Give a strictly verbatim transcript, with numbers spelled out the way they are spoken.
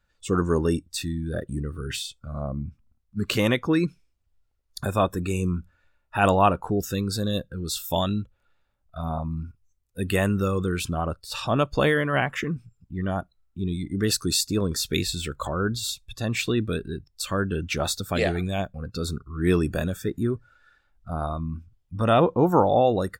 sort of relate to that universe. Um, mechanically, I thought the game had a lot of cool things in it. It was fun. Um, again, though, there's not a ton of player interaction. You're not, you know, you're basically stealing spaces or cards potentially, but it's hard to justify yeah. doing that when it doesn't really benefit you. Um, but I, overall, like,